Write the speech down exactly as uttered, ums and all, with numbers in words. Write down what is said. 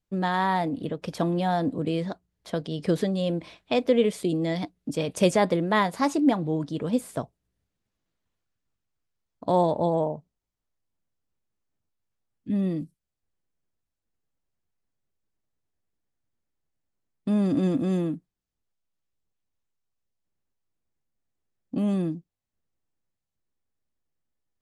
만 이렇게 정년 우리 서- 저기 교수님 해드릴 수 있는 이제 제자들만 사십 명 모으기로 했어. 어, 어, 음, 음, 음, 음, 음.